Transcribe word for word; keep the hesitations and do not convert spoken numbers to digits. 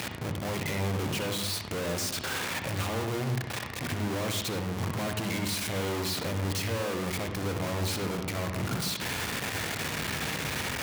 pointing with just breast, and holding can be watched in marking each phase and the terror reflected in all of countenance.